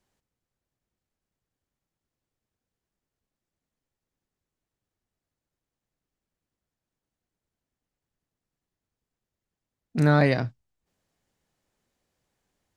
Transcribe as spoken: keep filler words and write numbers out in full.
No, ya.